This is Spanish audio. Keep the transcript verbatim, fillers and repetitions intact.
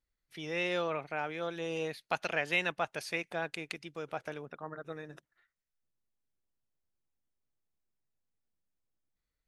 Fideos, ravioles, pasta rellena, pasta seca. ¿Qué, qué tipo de pasta le gusta comer a tu nena?